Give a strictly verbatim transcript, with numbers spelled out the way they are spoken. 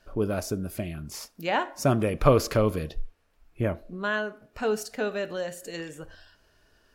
with us and the fans. Yeah. Someday, post-COVID. Yeah. My post-COVID list is